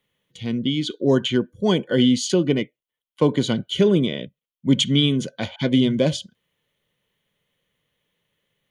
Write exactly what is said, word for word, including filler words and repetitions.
attendees? Or to your point, are you still going to focus on killing it, which means a heavy investment?